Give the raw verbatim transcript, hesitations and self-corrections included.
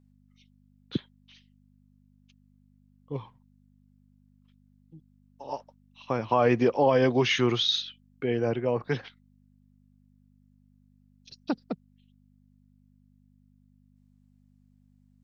Oh. A- hay- Haydi A'ya koşuyoruz. Beyler kalkın.